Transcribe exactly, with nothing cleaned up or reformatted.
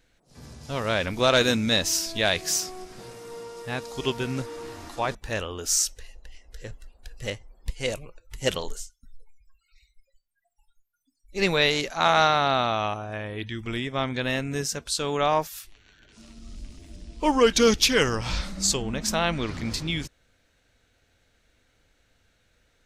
Alright, I'm glad I didn't miss. Yikes. That could have been quite perilous. Perilous. Anyway, I do believe I'm gonna end this episode off. Alright, uh, chair. So next time we'll continue.